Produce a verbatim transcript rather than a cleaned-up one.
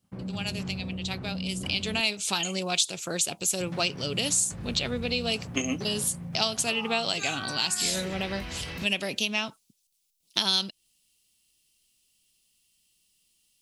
The one other thing I'm going to talk about is Andrew and I finally watched the first episode of White Lotus, which everybody like mm-hmm. was all excited about, like, I don't know, last year or whatever, whenever it came out. Um,